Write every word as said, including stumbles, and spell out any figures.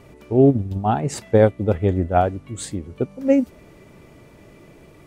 ou mais perto da realidade possível. Eu também